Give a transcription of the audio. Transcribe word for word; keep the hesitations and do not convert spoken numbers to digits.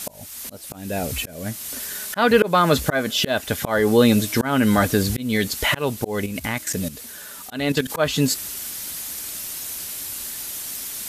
Let's find out, shall we? How did Obama's private chef, Tafari Williams, drown in Martha's Vineyard's paddleboarding accident? Unanswered questions